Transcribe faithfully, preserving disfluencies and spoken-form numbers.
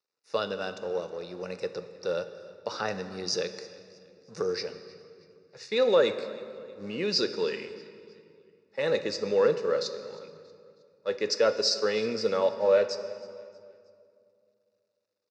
fundamental level. You want to get the, the behind the music version. I feel like musically, Panic is the more interesting one. Like it's got the strings and all, all that.